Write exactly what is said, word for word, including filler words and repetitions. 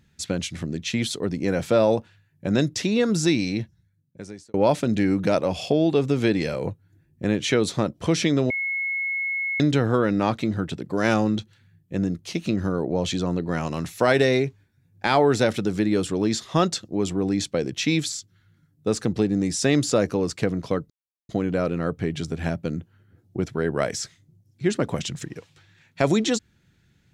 suspension from the Chiefs or the N F L. And then T M Z, as they so often do, got a hold of the video, and it shows Hunt pushing the woman into her and knocking her to the ground, and then kicking her while she's on the ground. On Friday, hours after the video's release, Hunt was released by the Chiefs, thus completing the same cycle as Kevin Clark pointed out in our pages that happened with Ray Rice. Here's my question for you. Have we just